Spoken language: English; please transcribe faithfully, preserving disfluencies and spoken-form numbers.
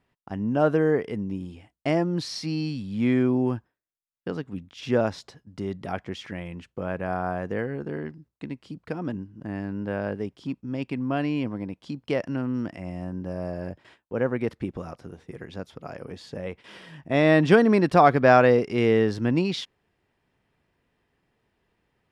another in the M C U. Feels like we just did Doctor Strange, but uh, they're they're gonna keep coming, and uh, they keep making money, and we're gonna keep getting them, and uh, whatever gets people out to the theaters. That's what I always say. And joining me to talk about it is Manish.